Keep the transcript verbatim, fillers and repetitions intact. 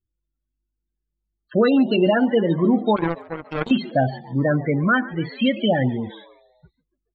Fue integrante del grupo Los Folcloristas durante más de siete años.